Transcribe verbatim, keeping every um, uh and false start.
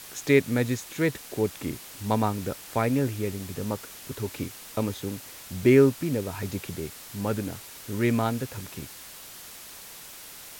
State magistrate ꯀꯣꯔꯠꯀꯤ ꯃꯃꯥꯡꯗ ꯐꯥꯏꯅꯦꯜ ꯍꯤꯌꯔꯤꯡꯒꯤꯗꯃꯛ ꯄꯨꯊꯣꯛꯈꯤ ꯑꯃꯁꯨꯡ ꯕꯦꯜ ꯄꯤꯅꯕ ꯍꯥꯏꯖꯈꯤꯗꯦ, ꯃꯗꯨꯅ ꯔꯤꯃꯥꯟꯗꯗ ꯊꯝꯈꯤ꯫